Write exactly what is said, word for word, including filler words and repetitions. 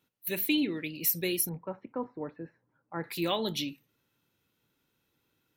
The theory is based on classical sources, archaeology.